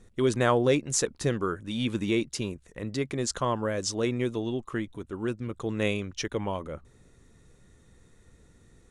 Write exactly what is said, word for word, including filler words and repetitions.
It was now late in September, the eve of the eighteenth, and Dick and his comrades lay near the little creek with the rhythmical name Chickamauga.